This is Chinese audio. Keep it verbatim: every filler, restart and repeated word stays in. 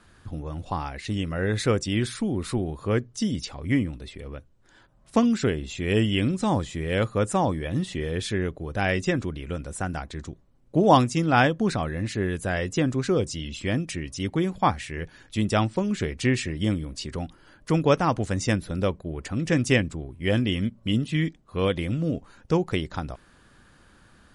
传统文化是一门涉及术数和技巧运用的学问。风水学、营造学和造园学是古代建筑理论的三大支柱。古往今来，不少人士在建筑设计、选址及规划时，均将风水知识应用其中。中国大部分现存的古城镇建筑、园林、民居和陵墓都可以看到